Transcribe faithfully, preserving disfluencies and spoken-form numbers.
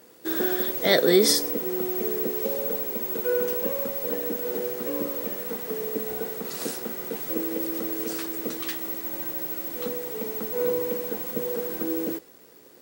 At least.